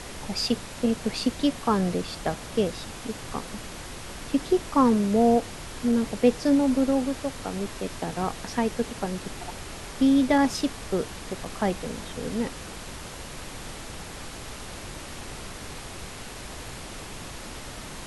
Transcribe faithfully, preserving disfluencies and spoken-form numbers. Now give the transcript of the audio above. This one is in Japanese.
し、えっと、指揮官でしたっけ？指揮官。指揮官も、なんか別のブログとか見てたら、サイトとか見てたら、リーダーシップとか書いてますよね。